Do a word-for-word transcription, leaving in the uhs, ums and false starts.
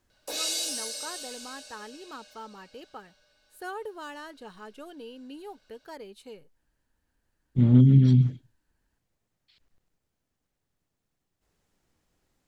તેઓને નૌકાદળમાં તાલીમ આપવા માટે પણ સઢવાળા જહાજોને નિયુક્ત કરે છે. હમ